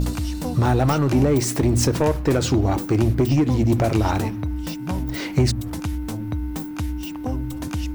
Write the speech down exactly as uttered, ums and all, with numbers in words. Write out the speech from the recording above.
ma la mano di lei strinse forte la sua per impedirgli di parlare. E